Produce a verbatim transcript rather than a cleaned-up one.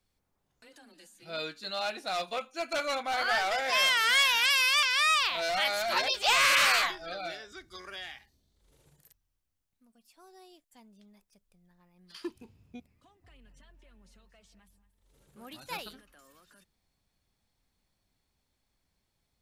くれたのですよ。うちのアリさん怒っちゃったぞお前が。おいおいおいおい。マジコミじゃん。ねえぞこれ。もうこれちょうどいい感じになっちゃってんだから今。今回のチャンピオンを紹介します。盛りたい？